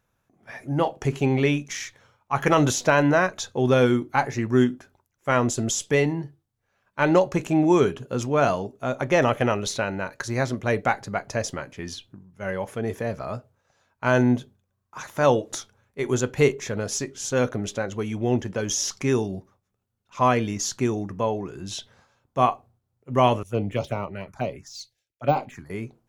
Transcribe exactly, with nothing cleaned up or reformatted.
not picking Leach. I can understand that, although actually Root found some spin. And not picking Wood as well. Uh, again, I can understand that because he hasn't played back-to-back test matches very often, if ever. And I felt it was a pitch and a circumstance where you wanted those skill, highly skilled bowlers, but rather than just out-and-out pace. But actually,